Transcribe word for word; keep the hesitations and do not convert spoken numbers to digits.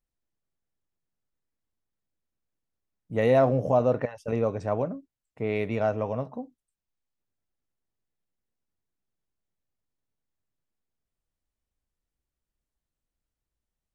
¿Y hay algún jugador que haya salido que sea bueno? Que digas lo conozco.